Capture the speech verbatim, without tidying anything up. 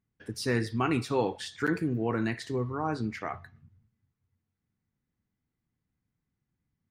that says Money Talks, drinking water next to a Verizon truck.